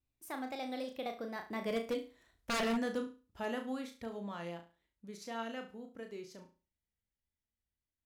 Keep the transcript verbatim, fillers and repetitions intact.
സമതലങ്ങളിൽ കിടക്കുന്ന നഗരത്തിൽ പരന്നതും ഫലഭൂയിഷ്ഠവുമായ വിശാല ഭൂപ്രദേശം